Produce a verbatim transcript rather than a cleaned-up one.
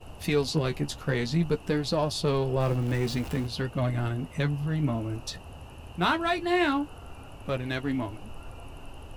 feels like it's crazy, but there's also a lot of amazing things that are going on in every moment. Not right now, but in every moment.